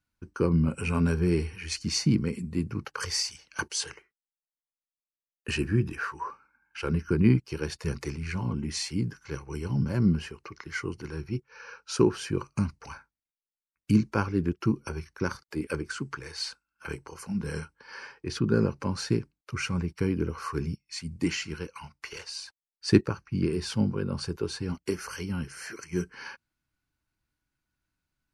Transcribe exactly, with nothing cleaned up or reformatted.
comme j'en avais jusqu'ici, mais des doutes précis, absolus. J'ai vu des fous. J'en ai connu qui restaient intelligents, lucides, clairvoyants même sur toutes les choses de la vie, sauf sur un point. Ils parlaient de tout avec clarté, avec souplesse, avec profondeur, et soudain leurs pensées, touchant l'écueil de leur folie, s'y déchiraient en pièces, s'éparpillaient et sombraient dans cet océan effrayant et furieux